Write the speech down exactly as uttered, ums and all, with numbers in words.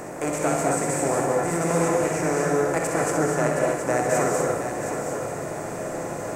H five six four. In the motion picture, Express Perfect, that sort of